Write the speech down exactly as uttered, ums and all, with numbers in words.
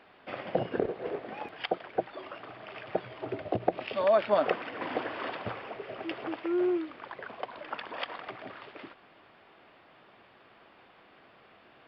Oh, watch one.